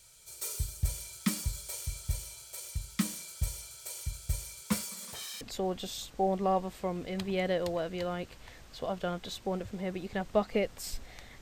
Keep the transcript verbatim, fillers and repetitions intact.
Or just spawned lava from in the edit or whatever you like. That's what I've done. I've just spawned it from here, but you can have buckets